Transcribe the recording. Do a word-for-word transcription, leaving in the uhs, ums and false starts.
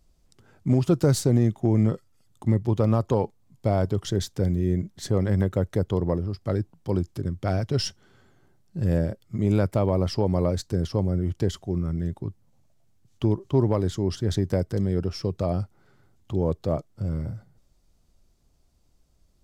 Minusta tässä, niin kun, kun me puhutaan NATO-päätöksestä, niin se on ennen kaikkea turvallisuuspoliittinen päätös. Millä tavalla suomalaisten, suomalainen yhteiskunnan niin kuin tur- turvallisuus ja sitä, että emme joudu sotaa tuota, ää,